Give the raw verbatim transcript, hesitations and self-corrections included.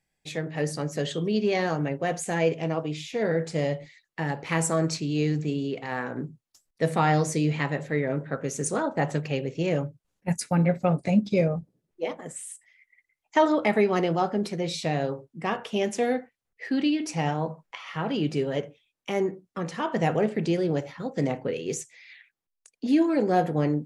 and post on social media, on my website, and I'll be sure to uh, pass on to you the, um, the file so you have it for your own purpose as well, if that's okay with you. That's wonderful. Thank you. Yes. Hello, everyone, and welcome to this show. Got cancer? Who do you tell? How do you do it? And on top of that, what if you're dealing with health inequities? You or a loved one